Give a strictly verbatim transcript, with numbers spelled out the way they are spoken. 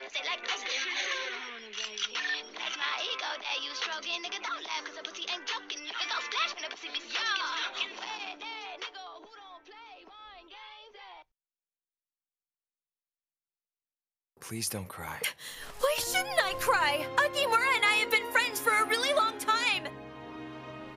Say like I said, that's my ego that you stroking. Nigga, don't laugh, cause the pussy ain't joking. Nigga, don't splash when the pussy be soaking. Where that nigga who don't play mind games at? Please don't cry. Why shouldn't I cry? Akimura and I have been friends for a really long time.